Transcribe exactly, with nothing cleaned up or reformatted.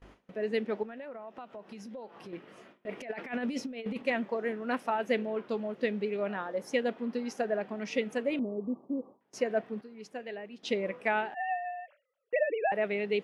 per esempio come l'Europa, pochi sbocchi, perché la cannabis medica è ancora in una fase molto molto embrionale, sia dal punto di vista della conoscenza dei medici, sia dal punto di vista della ricerca, per arrivare ad avere dei